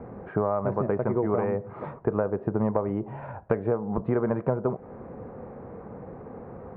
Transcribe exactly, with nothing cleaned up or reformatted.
nebo Tyson Fury, tyhle věci, to mě baví. Takže od té doby neříkám, že tomu